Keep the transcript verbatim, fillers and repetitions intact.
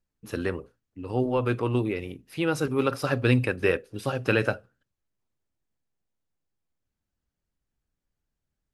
تسلمه. اللي هو بيقول له يعني في مثل بيقول لك صاحب بالين كذاب وصاحب ثلاثه.